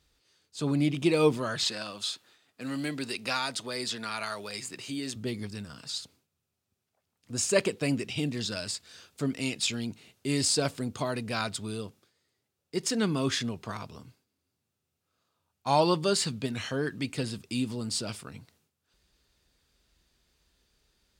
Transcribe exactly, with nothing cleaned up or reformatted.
So we need to get over ourselves and remember that God's ways are not our ways, that he is bigger than us. The second thing that hinders us from answering is suffering part of God's will. It's an emotional problem. All of us have been hurt because of evil and suffering.